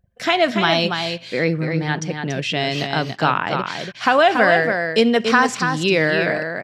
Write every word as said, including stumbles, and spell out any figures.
kind of, kind my, of my very romantic, romantic notion, notion of God. Of God. However, However, in the past, in the past year, year